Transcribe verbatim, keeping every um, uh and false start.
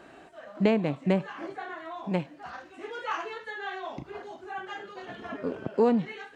네네 네. 네. 의원님.